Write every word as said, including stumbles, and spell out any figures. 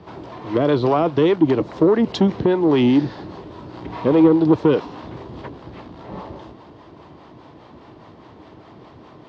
And that has allowed Dave to get a forty-two pin lead heading into the fifth.